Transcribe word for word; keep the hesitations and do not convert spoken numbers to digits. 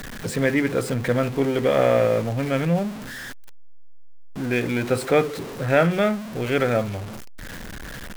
التقسيمة دي بتقسم كمان كل بقى مهمة منهم لتاسكات هامة وغير هامة.